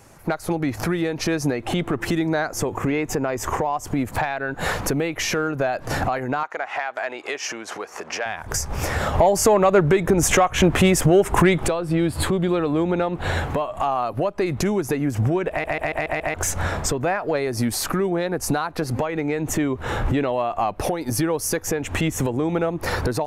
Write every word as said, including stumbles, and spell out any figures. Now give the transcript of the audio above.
Next one will be three inches, and they keep repeating that, so it creates a nice cross weave pattern to make sure that uh, you're not going to have any issues with the jacks. Also, another big construction piece, Wolf Creek does use tubular aluminum, but uh, what they do is they use wood X, so that way as you screw in, it's not just biting into, you know, a, a zero point zero six inch piece of aluminum. There's